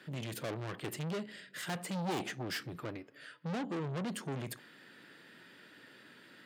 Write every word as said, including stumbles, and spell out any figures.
دیجیتال مارکتینگ خط یک گوش میکنید. ما به عنوان تولید